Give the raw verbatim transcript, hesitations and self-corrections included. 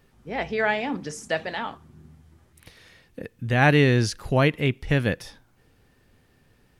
yeah, here I am just stepping out. That is quite a pivot.